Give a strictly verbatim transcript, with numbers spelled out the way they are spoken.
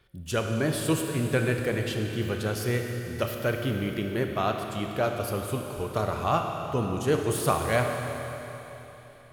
جب میں سست انٹرنیٹ کنکشن کی وجہ سے دفتر کی میٹنگ میں بات چیت کا تسلسل کھوتا رہا تو مجھے غصہ آ گیا۔